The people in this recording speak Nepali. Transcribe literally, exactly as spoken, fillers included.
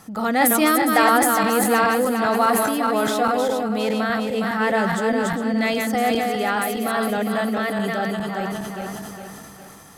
घनश्याम दास बिरलाको नवासी वर्षको उमेरमा एघार जुन उन्नाइस सय त्रियासीमा लन्डनमा निधन भयो।